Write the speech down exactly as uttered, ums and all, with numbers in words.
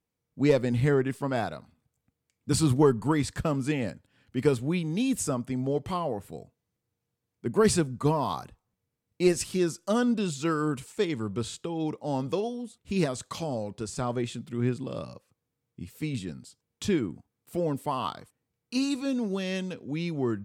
we have inherited from Adam. This is where grace comes in, because we need something more powerful. The grace of God is his undeserved favor bestowed on those he has called to salvation through his love. Ephesians two, four and five. Even when we were